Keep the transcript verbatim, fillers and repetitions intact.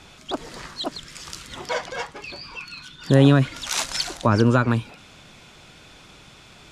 Đây anh em ơi, quả rừng rạc này